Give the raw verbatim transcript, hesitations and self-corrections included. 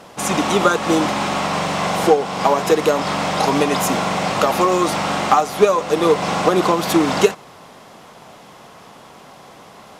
See the invite link for our Telegram community. You can follow us as well, you know, when it comes to get